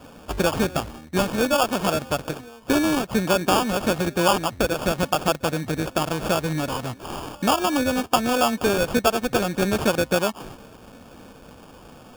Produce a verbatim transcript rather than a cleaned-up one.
Terceta, la ciudad va a pasar al parque. Tengo cincuenta años que habitualmente no pero se hace pasar por un turista ruso adinerado. No habla muy bien español, aunque si parece que lo entiende sobre todo.